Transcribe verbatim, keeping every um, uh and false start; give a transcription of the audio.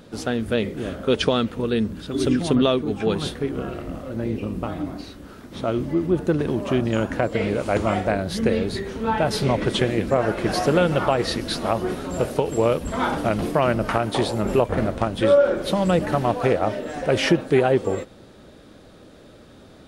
The same thing. Yeah. Got to try and pull in so some some to, local boys. Keep a, an even balance. So with the little junior academy that they run downstairs, that's an opportunity for other kids to learn the basic stuff, the footwork and throwing the punches and then blocking the punches. By the time they come up here, they should be able